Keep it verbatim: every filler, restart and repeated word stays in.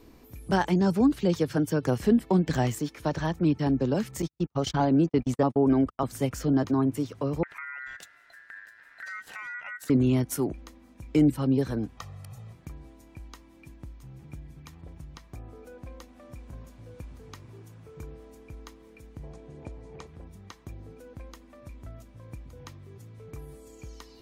Bei einer Wohnfläche von ca. fünfunddreißig Quadratmetern beläuft sich die Pauschalmiete dieser Wohnung auf sechshundertneunzig Euro. Näher zu informieren.